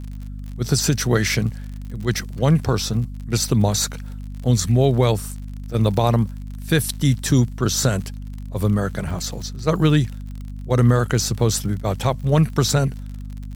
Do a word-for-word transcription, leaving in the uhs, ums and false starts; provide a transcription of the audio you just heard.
with a situation in which one person, Mister Musk, owns more wealth than the bottom fifty-two percent of American households. Is that really what America is supposed to be about? Top one percent